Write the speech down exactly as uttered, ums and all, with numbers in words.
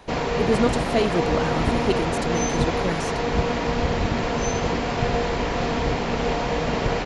It was not a favourable hour for Higgins to make his request.